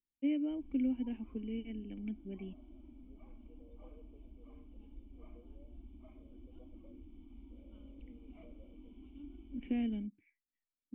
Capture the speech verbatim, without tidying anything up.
هي بقى وكل واحد راح الكلية المناسبة ليه. فعلا.